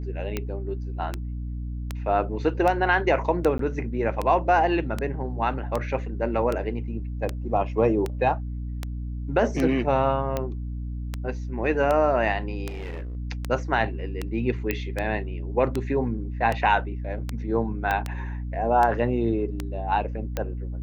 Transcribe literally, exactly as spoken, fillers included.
الاغاني الداونلودز اللي عندي. فوصلت بقى ان انا عندي ارقام داونلودز كبيره، فبقعد بقى اقلب ما بينهم واعمل حوار شافل ده اللي هو الاغاني تيجي بترتيب عشوائي وبتاع بس. ف اسمه ايه ده يعني بسمع اللي يجي في وشي فاهم يعني. وبرده فيهم فيها شعبي فاهم، فيهم يعني بقى اغاني عارف انت الرومانسيه